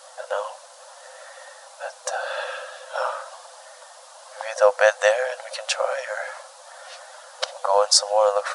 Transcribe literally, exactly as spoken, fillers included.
I know. But, uh, oh, maybe they'll bed there and we can try, or go in some more and look for